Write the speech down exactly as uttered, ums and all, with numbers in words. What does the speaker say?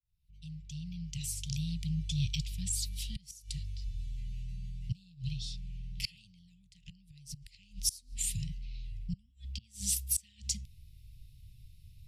in denen das Leben dir etwas flüstert, nämlich keine laute Anweisung, kein Zufall, nur dieses zarte